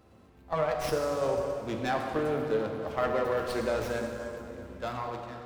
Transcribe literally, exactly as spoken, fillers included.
All right, so we've now proved the, the hardware works or doesn't. We've done all we can.